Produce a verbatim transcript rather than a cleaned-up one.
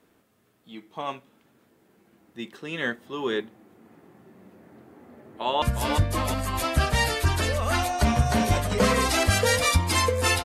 you pump the cleaner fluid all, all, all